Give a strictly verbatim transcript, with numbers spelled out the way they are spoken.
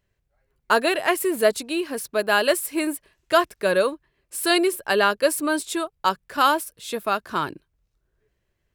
اگر أسۍ زَچگی ہسپتالَس ہٕنٛز کتھ کرو سٲنِس علاقَس منٛز چھُ اکھ خاص شفا خان۔